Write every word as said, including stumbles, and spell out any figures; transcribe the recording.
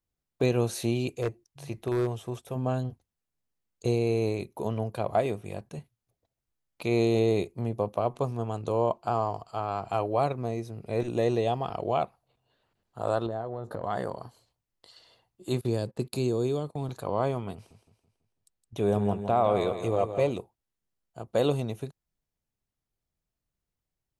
Pero sí, eh, sí tuve un susto, man, eh, con un caballo, fíjate. Que mi papá pues me mandó a, a, a aguar, me dicen, él, él le llama aguar, a darle agua al caballo, va. Y fíjate que yo iba con el caballo, men. Yo iba montado, yo iba a pelo. A pelo significa